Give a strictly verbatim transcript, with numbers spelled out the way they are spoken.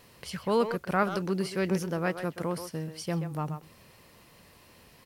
психолог, и правда буду сегодня задавать вопросы всем вам.